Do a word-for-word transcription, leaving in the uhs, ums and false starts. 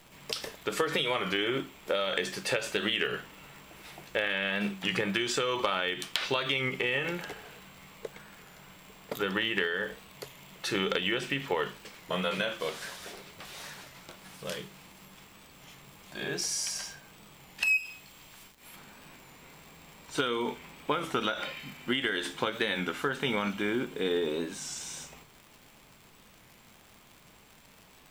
the first thing you want to do uh, is to test the reader. And you can do so by plugging in the reader to a U S B port on the netbook, like this. So once the reader is plugged in, the first thing you want to do is